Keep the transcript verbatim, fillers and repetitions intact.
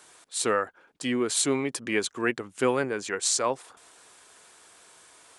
Sir, do you assume me to be as great a villain as yourself?